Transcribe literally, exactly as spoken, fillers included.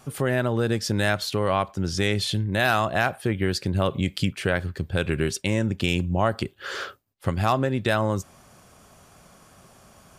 For analytics and App Store optimization, now AppFigures can help you keep track of competitors and the game market. From how many downloads